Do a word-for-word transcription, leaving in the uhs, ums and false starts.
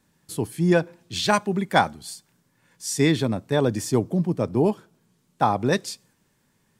Sofia já publicados, seja na tela de seu computador, tablet,